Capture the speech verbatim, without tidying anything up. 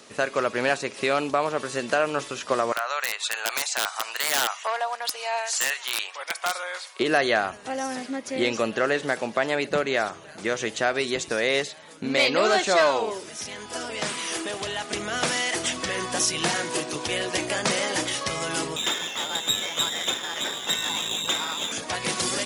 Empezar con la primera sección, vamos a presentar a nuestros colaboradores en la mesa. Andrea. Hola, buenos días. Sergi. Buenas tardes. Ilaya. Hola, buenas noches. Y en controles me acompaña Vitoria. Yo soy Xavi y esto es Menudo, Menudo Show. Show. Me siento bien, me huele la primavera, menta, cilantro y tu piel de canela. Todo lo